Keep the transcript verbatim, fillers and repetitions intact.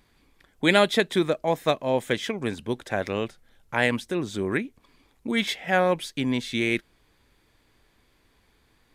We now chat to the author of a children's book titled I Am Still Zuri, which helps initiate